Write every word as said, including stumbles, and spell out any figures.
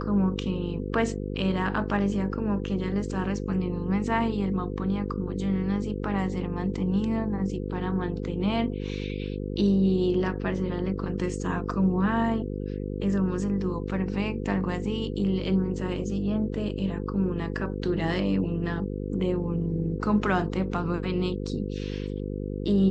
como que, pues, era, aparecía como que ella le estaba respondiendo un mensaje y el man ponía como yo no nací para ser mantenido, nací para mantener, y la parcera le contestaba como, ay, somos el dúo perfecto, algo así, y el mensaje siguiente era como una captura de una, de un comprobante de pago de Nequi. Y